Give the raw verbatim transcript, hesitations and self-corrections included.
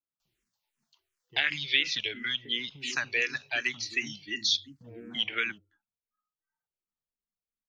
Arrivé chez le meunier Sabel Alexeïvitch, ils veulent